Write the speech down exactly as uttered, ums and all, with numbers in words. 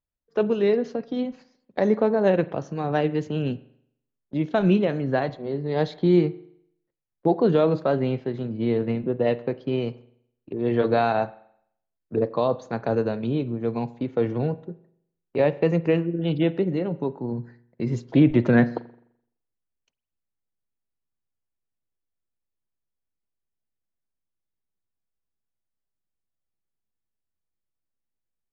Tabuleiro, só que ali com a galera, passa uma vibe assim de família, amizade mesmo. Eu acho que poucos jogos fazem isso hoje em dia. Eu lembro da época que eu ia jogar Black Ops na casa do amigo, jogar um FIFA junto. E eu acho que as empresas hoje em dia perderam um pouco esse espírito, né?